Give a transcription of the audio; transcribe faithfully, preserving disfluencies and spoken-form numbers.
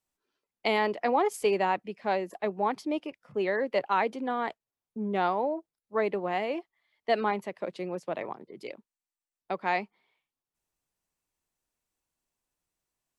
And I wanna say that because I want to make it clear that I did not know right away that mindset coaching was what I wanted to do, okay?